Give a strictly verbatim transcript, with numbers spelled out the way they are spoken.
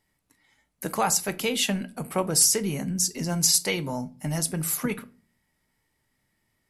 The classification of proboscideans is unstable and has been frequently